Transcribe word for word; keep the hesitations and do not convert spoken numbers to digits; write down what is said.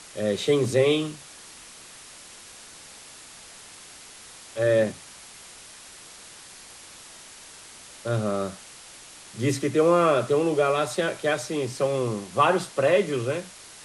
é, Shenzhen, é, aham. Diz que tem uma, tem um lugar lá assim, que é assim, são vários prédios, né?